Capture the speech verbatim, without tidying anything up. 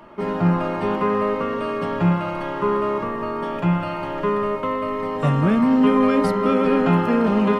And when your whisper filled the